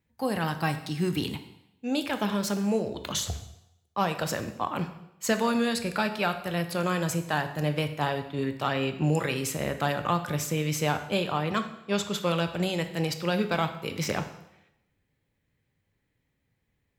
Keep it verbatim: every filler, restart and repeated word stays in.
koiralla kaikki hyvin. Mikä tahansa muutos aikaisempaan. Se voi myöskin, kaikki ajattelee, että se on aina sitä, että ne vetäytyy tai murisee tai on aggressiivisia. Ei aina. Joskus voi olla jopa niin, että niistä tulee hyperaktiivisia.